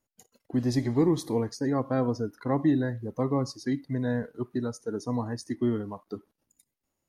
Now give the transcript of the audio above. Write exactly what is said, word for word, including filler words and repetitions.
Kuid isegi Võrust oleks igapäevaselt krabile ja tagasi sõitmine õpilastele sama hästi kui võimatu.